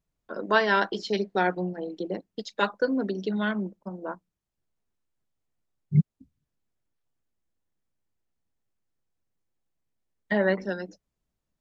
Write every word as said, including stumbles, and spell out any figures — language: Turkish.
Bayağı içerik var bununla ilgili. Hiç baktın mı? Bilgin var mı bu konuda? Evet, evet.